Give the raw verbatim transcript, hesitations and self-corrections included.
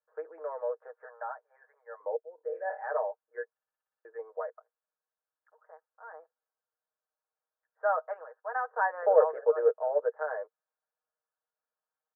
completely normal. It's just you're not using your mobile data at all. You're using Wi-Fi. Okay, all right. So, anyways, went outside and... Or people do it all the time.